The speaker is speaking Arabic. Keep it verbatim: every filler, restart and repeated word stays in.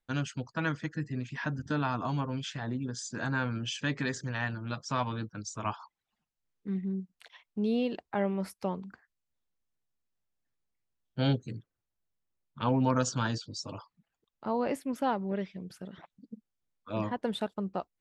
انا مش مقتنع بفكره ان في حد طلع على القمر ومشي عليه، بس انا مش فاكر اسم العالم، لا صعبه جدا الصراحه. مهم. نيل أرمسترونج. ممكن. اول مره اسمع اسمه الصراحه. هو اسمه صعب ورخم بصراحة، يعني اه. حتى مش عارفة انطق.